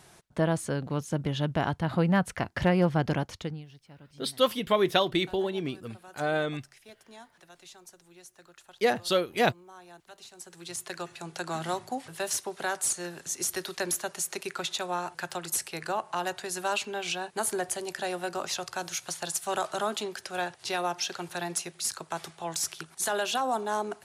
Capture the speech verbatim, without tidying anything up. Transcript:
Teraz głos zabierze Beata Chojnacka, krajowa doradczyni życia rodzinnego. The stuff you'd probably tell people when you meet them. Um, od kwietnia dwa tysiące dwudziestego czwartego yeah, so, yeah. maja dwa tysiące dwudziestego piątego roku we współpracy z Instytutem Statystyki Kościoła Katolickiego, ale tu jest ważne, że na zlecenie Krajowego Ośrodka Duszpasterstwa Rodzin, które działa przy Konferencji Episkopatu Polski. Zależało nam